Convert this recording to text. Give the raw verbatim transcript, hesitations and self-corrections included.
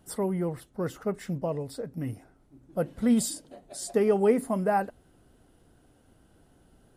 throw your prescription bottles at me. But please stay away from that.